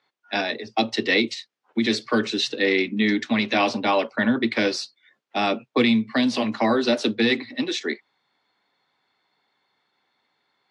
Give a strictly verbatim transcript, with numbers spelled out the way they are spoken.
uh, is up to date. We just purchased a new twenty thousand dollars printer because uh, putting prints on cars, that's a big industry.